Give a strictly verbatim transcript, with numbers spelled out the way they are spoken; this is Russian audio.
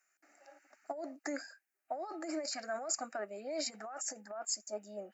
Отдых. Отдых на Черноморском побережье двадцать двадцать один.